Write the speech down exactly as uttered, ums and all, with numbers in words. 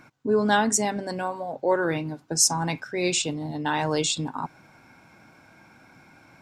We will now examine the normal ordering of bosonic creation in annihilation operations.